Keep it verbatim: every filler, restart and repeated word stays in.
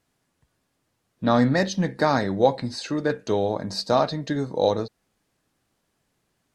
Now imagine a guy walking through that door and starting to give orders.